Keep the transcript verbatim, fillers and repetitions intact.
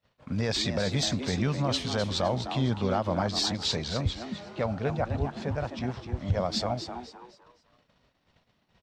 Nesse brevíssimo período, nós fizemos algo que durava mais de cinco, seis anos, que é um grande acordo federativo em relação